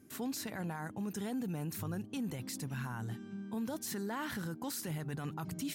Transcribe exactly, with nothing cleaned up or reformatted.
vond ze ernaar om het rendement van een index te behalen. Omdat ze lagere kosten hebben dan actief